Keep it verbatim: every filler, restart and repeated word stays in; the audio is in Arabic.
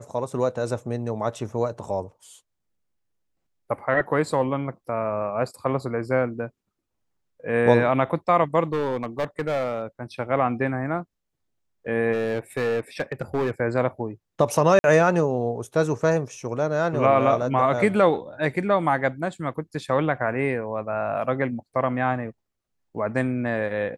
خلاص الوقت أزف مني وما عادش في وقت خالص. طب حاجة كويسة والله إنك تا- عايز تخلص العزال ده. إيه، والله. أنا كنت أعرف برضو نجار كده كان شغال عندنا هنا. إيه، في في شقة أخويا، في عزال أخويا. طب صنايعي يعني وأستاذ وفاهم في الشغلانة يعني لا ولا لا، على قد ما أكيد حاله؟ لو أكيد لو ما عجبناش ما كنتش هقول لك عليه، ولا راجل محترم يعني. وبعدين